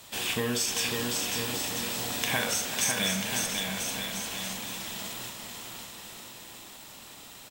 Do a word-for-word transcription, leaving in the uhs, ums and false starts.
First, first, first test, test, test.